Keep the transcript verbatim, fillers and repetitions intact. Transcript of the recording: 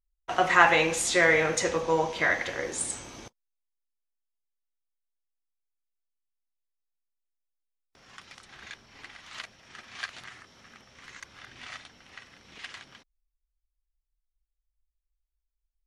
of having stereotypical characters.